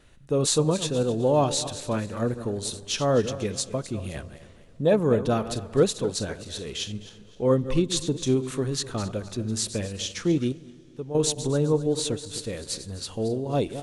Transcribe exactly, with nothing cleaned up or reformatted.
though so much at a loss to find articles of charge against Buckingham, never adopted Bristol's accusation or impeached the Duke for his conduct in the Spanish treaty, the most blamable circumstance in his whole life.